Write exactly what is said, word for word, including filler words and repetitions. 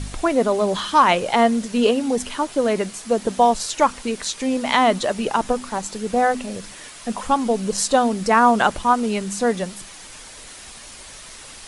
pointed a little high, and the aim was calculated so that the ball struck the extreme edge of the upper crest of the barricade and crumbled the stone down upon the insurgents.